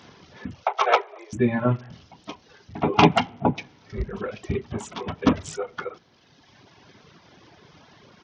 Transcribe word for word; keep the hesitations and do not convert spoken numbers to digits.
tighten these down. I need to rotate this a little bit so it goes.